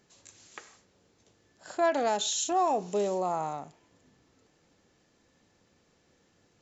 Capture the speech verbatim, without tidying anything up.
хорошо было